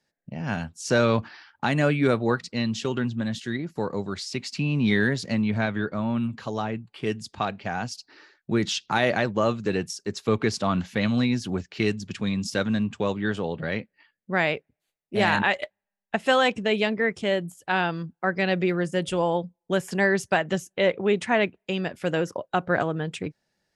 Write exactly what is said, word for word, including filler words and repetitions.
Yeah. So I know you have worked in children's ministry for over sixteen years, and you have your own Collide Kids podcast, which I, I love that it's it's focused on families with kids between seven and twelve years old, right? Right. Yeah. And I, I feel like the younger kids um, are going to be residual listeners, but this it, we try to aim it for those upper elementary.